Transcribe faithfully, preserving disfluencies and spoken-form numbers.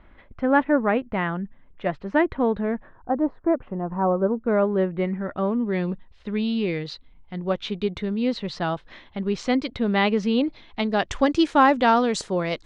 to let her write down, just as I told her, a description of how a little girl lived in her own room three years, and what she did to amuse herself, and we sent it to a magazine and got twenty-five dollars for it.